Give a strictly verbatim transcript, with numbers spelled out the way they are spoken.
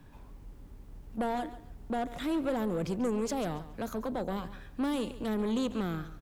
บอสบอสให้เวลาหนูอาทิตย์หนึ่งไม่ใช่หรอแล้วเขาก็บอกว่าไม่งานมันรีบมา